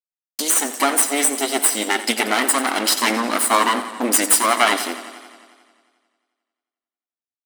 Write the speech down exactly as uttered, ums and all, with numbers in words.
Dies sind ganz wesentliche Ziele, die gemeinsame Anstrengungen erfordern, um sie zu erreichen.